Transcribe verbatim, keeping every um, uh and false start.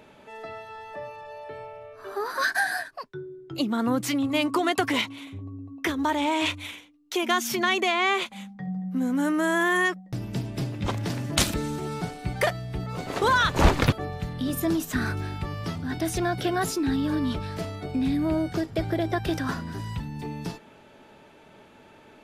今のうちに念込めとく。頑張れ、怪我しないで。むむむ。かうわっ、泉さん、私が怪我しないように念を送ってくれたけど。